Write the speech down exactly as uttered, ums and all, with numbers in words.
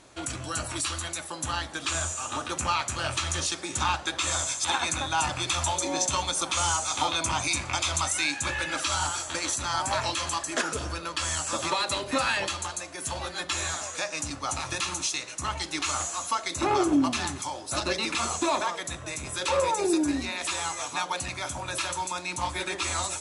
We swinging it from right to left. Uh-huh. With the wide cleft, niggas should be hot to death. Staying alive, you know only the strongest survive. Holding my heat under my seat, whipping the fire. Baseline for all of my people moving around. Final time. All of my niggas holding it down. Cutting you out, the new shit, rocking you out, fucking you out. My big hoes, sucking you out. Back in the days, a nigga used to be ass down. Now a nigga holding several money market accounts.